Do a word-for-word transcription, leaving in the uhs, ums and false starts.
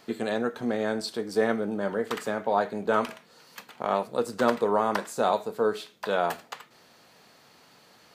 You can enter commands to examine memory. For example, I can dump, uh, let's dump the ROM itself, the first uh,